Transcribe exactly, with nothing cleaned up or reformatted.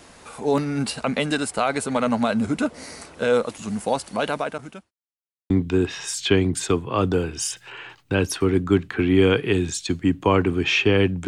Und am Ende des Tages sind wir dann nochmal in eine Hütte, äh, also so eine Forst-Waldarbeiterhütte. The strengths of others. That's what a good career is, to be part of a shared